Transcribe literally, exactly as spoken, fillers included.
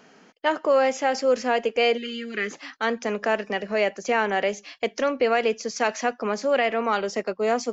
Lahkuv U S A suursaadik Elli juures Anton Gardner hoiatas jaanuaris, et Trumpi valitsus saaks hakkama suure rumalusega, kui asuks